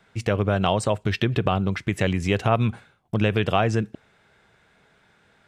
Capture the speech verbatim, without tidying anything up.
sich darüber hinaus auf bestimmte Behandlungen spezialisiert haben und Level drei sind